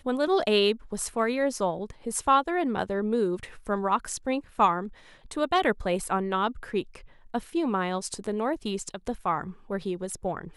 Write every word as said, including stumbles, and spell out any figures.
When little Abe was four years old, his father and mother moved from Rock Spring Farm to a better place on Knob Creek, a few miles to the northeast of the farm where he was born.